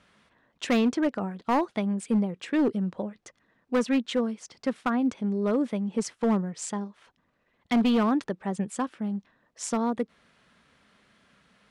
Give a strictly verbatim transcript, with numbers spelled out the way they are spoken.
trained to regard all things in their true import, was rejoiced to find him loathing his former self, and beyond the present suffering saw the